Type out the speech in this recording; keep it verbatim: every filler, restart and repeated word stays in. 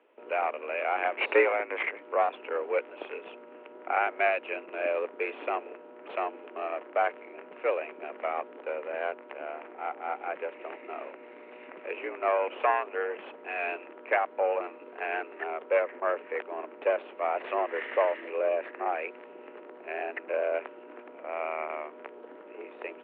Undoubtedly. I have steel industry roster of witnesses. I imagine there'll be some some uh, backing and filling about uh, that. Uh, I, I, I just don't know. As you know, Saunders and Capel and, and uh, Bev Murphy are going to testify. Saunders called me last night, and uh, uh, he seems